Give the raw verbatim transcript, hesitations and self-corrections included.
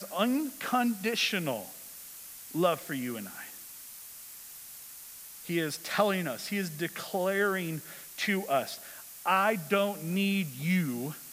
unconditional love for you and I. He is telling us, he is declaring to us, I don't need you